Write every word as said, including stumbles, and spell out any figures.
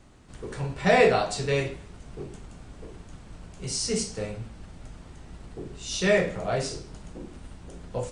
But compare that to the existing share price of